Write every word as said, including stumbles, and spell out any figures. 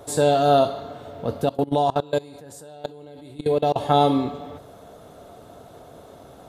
نساء واتقوا الله الذي تساءلون به والأرحام